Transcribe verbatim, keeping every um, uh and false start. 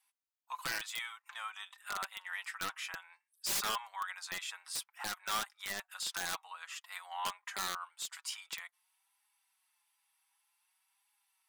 Well, Claire, as you noted uh, in your introduction, some organizations have not yet established a long-term strategic